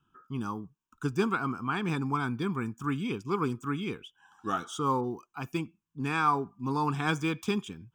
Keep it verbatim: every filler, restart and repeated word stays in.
you know, because Denver, um, Miami hadn't won on Denver in three years, literally in three years. Right. So I think now Malone has their attention.